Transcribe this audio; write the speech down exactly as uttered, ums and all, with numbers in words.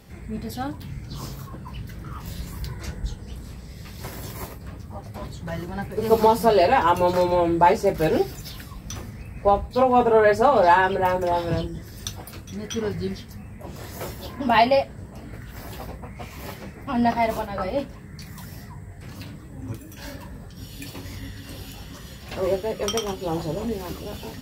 मिठो छ भाइले बनाएको यो मसला हेर आमामामा बाइसेपहरु कत्रो कत्रो रहेछ हो राम राम राम राम नेचुरल जिम भाइले अन्डा खाएर बनाएको है अब एउटा एउटा गाँस लाउँछ होला नि